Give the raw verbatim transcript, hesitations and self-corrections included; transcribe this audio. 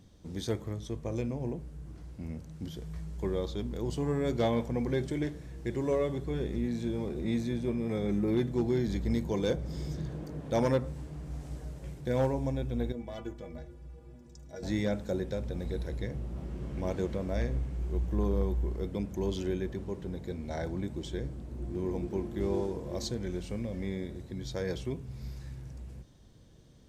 বিচাৰ খৰচ পালে ন অলপ বিচাৰ কৰা আছে ওচৰৰে গাঁও এখনৰ বুলি একচুৱেলি এইটো ল'ৰাৰ বিষয়ে ই যিজন লোহিত গগৈ যিখিনি ক'লে তাৰমানে তেওঁৰো মানে তেনেকৈ মা দেউতা নাই আজি ইয়াত কালি তাত তেনেকৈ থাকে মা দেউতা নাই একদম ক্ল'জ ৰিলেটিভৰ তেনেকৈ নাই বুলি কৈছে দূৰ সম্পৰ্কীয় আছে ৰিলেশ্যন আমি এইখিনি চাই আছোঁ